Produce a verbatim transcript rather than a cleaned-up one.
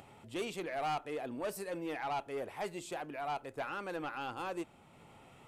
الجيش العراقي، المؤسسة الأمنية العراقية، الحشد الشعبي العراقي تعامل مع هذه